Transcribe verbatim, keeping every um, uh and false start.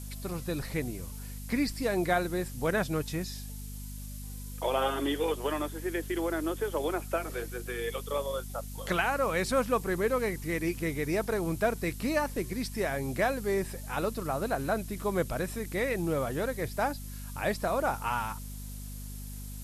Monstruos del genio. Cristian Gálvez, buenas noches. Hola amigos, bueno, no sé si decir buenas noches o buenas tardes desde el otro lado del charco. Claro, eso es lo primero que, que, que quería preguntarte. ¿Qué hace Cristian Gálvez al otro lado del Atlántico? Me parece que en Nueva York estás a esta hora, a